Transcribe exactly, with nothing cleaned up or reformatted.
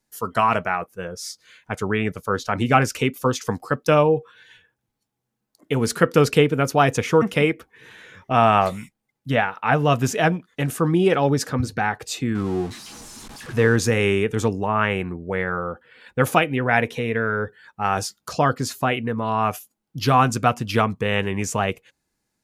forgot about this after reading it the first time. He got his cape first from Krypto. It was Krypto's cape, and that's why it's a short cape. Um, yeah, I love this. And, and for me, it always comes back to there's a there's a line where they're fighting the Eradicator. Uh, Clark is fighting him off. John's about to jump in, and he's like,